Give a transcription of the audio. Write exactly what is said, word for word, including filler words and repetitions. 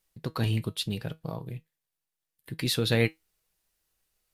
तो कहीं कुछ नहीं कर पाओगे, क्योंकि सोसाइटी